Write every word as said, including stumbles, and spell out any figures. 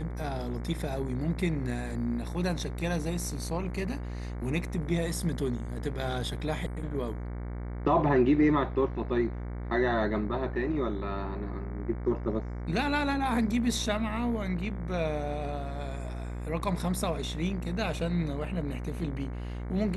تبقى لطيفة قوي. ممكن آه، ناخدها نشكلها زي الصلصال كده ونكتب بيها اسم توني، هتبقى شكلها حلو قوي. طب هنجيب ايه مع التورتة؟ طيب حاجة جنبها تاني ولا هن- هنجيب تورتة بس؟ لا لا لا لا، هنجيب الشمعة وهنجيب آه، رقم خمسة وعشرين كده عشان واحنا بنحتفل بيه. وممكن